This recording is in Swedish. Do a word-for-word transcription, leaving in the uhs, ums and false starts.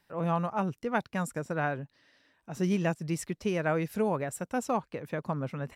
Och jag har nog alltid varit ganska sådär, alltså gillat att diskutera och ifrågasätta saker. För jag kommer från ett